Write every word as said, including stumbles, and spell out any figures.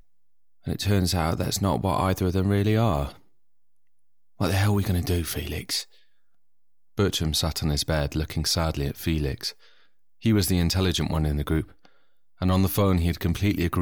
And it turns out that's not what either of them really are. What the hell are we going to do, Felix? Bertram sat on his bed looking sadly at Felix. He was the intelligent one in the group, and on the phone he had completely agreed